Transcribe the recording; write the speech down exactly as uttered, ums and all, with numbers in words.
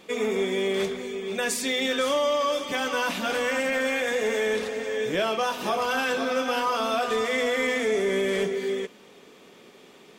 نسيلك نهر يا بحر المعالي